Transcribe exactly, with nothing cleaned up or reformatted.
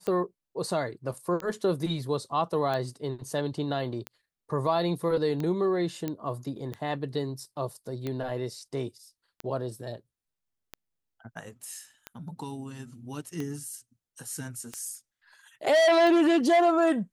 oh, sorry, the first of these was authorized in seventeen ninety, providing for the enumeration of the inhabitants of the United States. What is that? All right. I'm going to go with, what is a census? Hey, ladies and gentlemen,